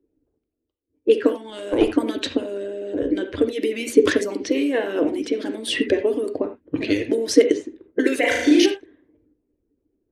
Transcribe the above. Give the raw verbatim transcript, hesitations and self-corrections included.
Et quand, euh, et quand notre, euh, notre premier bébé s'est présenté, euh, on était vraiment super heureux, quoi. Okay. Bon, c'est, le vertige,